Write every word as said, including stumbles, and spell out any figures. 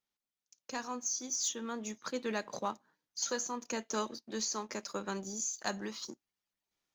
quarante-six chemin du Pré de la Croix, soixante-quatorze, deux cent quatre-vingt-dix à Bluffy